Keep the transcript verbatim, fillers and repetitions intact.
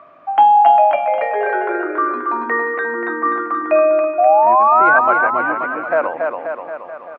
You can see how much I'm using the pedal.